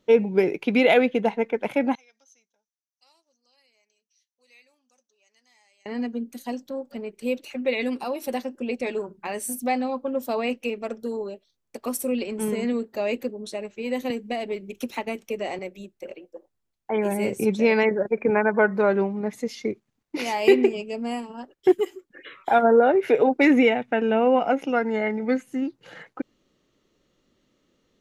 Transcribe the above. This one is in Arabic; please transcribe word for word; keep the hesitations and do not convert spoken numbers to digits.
ب كبير أوي كده، إحنا كانت آخرنا حاجات بسيطة. آه والله يعني، والعلوم برضه يعني أنا يعني أنا بنت خالته كانت هي بتحب العلوم أوي، فدخلت كلية علوم على أساس بقى إن هو كله فواكه برضه، تكاثر إمم. الإنسان والكواكب ومش عارف إيه، دخلت بقى بت- بتجيب حاجات كده أنابيب تقريبا، أيوه، هي إزاز هي مش دي، أنا عارف. عايزة أقول لِك إن أنا برضه علوم نفس الشيء. يا عيني يا جماعة. آه والله ف وفيزيا، فاللي هو أصلًا يعني بُصّي